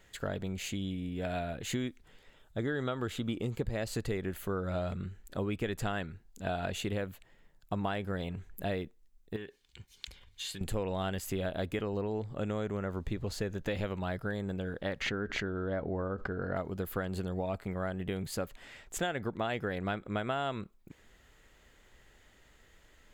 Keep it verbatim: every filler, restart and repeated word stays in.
describing she uh, she I can remember she'd be incapacitated for um, a week at a time. Uh, she'd have a migraine. I it, just in total honesty, I, I get a little annoyed whenever people say that they have a migraine and they're at church or at work or out with their friends and they're walking around and doing stuff. It's not a migraine. My my mom.